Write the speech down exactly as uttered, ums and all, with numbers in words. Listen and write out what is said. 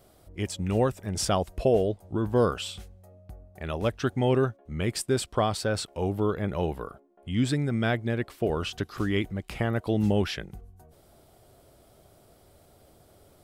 its north and south pole reverse. An electric motor makes this process over and over, using the magnetic force to create mechanical motion.